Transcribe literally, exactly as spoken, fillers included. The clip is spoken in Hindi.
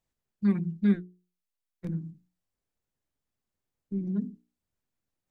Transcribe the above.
हम्म हम्म हम्म हम्म।